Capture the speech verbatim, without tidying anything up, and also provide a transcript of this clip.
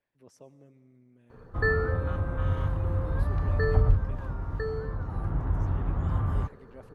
بصمم لوجوز وبراندنج وكده، اي حاجه جرافيك